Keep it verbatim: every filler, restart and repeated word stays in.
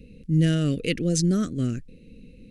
No, it was not luck.